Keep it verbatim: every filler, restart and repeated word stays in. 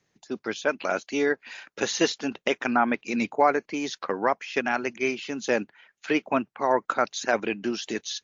two percent last year. Persistent economic inequalities, corruption allegations, and frequent power cuts have reduced its